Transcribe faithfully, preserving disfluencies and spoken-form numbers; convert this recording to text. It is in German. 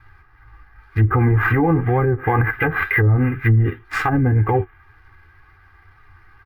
Die Kommission wurde von Stesskern wie Simon Gove